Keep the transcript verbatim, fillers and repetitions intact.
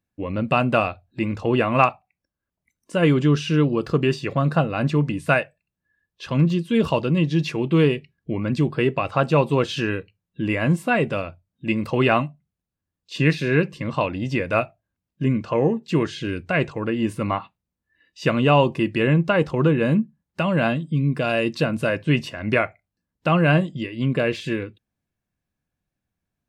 我们班的领头羊了。再有就是我特别喜欢看篮球比赛，成绩最好的那支球队，我们就可以把它叫做是联赛的领头羊。其实挺好理解的，领头就是带头的意思嘛。想要给别人带头的人，当然应该站在最前边，当然也应该是